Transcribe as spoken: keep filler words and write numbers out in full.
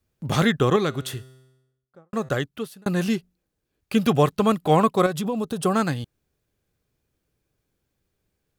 ଭାରି ଡର ଲାଗୁଛି, କାରଣ ଦାୟିତ୍ୱ ସିନା ନେଲି, କିନ୍ତୁ ବର୍ତ୍ତମାନ କ'ଣ କରାଯିବ ମୋତେ ଜଣାନାହିଁ।